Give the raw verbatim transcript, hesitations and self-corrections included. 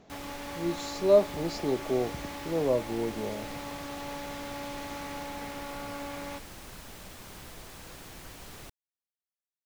Вячеслав Мясников, новогодняя.